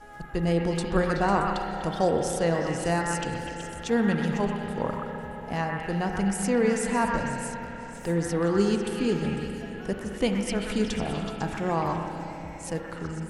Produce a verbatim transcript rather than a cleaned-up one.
have been able to bring about the wholesale disaster Germany hoped for. And when nothing serious happens, there is a relieved feeling that the things are futile after all, said Kuhn.